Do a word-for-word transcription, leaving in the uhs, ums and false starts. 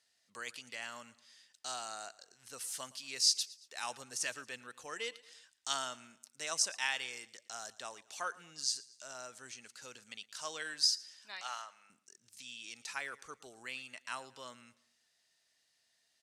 breaking down uh, the funkiest album that's ever been recorded. Um, they also added uh, Dolly Parton's uh, version of Coat of Many Colors. Nice. Um, the entire Purple Rain album